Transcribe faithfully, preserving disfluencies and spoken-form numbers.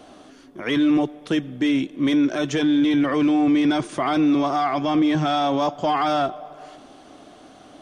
علم الطب من أجل العلوم نفعا وأعظمها وقعا،